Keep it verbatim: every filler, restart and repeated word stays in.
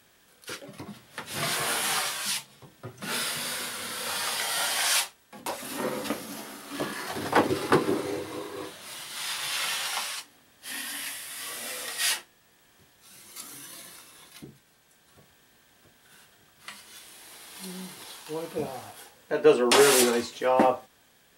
Wipe it off. That does a really nice job.